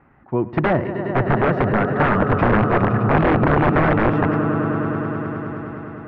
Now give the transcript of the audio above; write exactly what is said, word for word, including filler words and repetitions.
Quote today at progressive dot com to join the